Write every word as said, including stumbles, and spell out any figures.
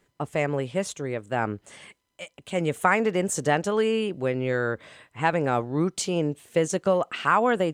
a family history of them. I- Can you find it incidentally when you're having a routine physical? How are they